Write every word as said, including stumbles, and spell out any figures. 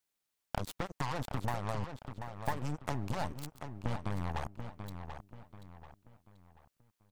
I spent the rest of my life fighting against nuclear weapons.